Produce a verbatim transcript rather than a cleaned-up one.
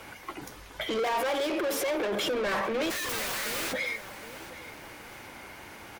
La vallée possède un climat méditerranéen.